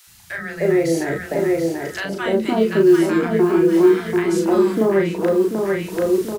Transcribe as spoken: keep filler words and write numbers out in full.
A really nice, a really nice. That's my opinion. That's my opinion. I smell great, great, great, great.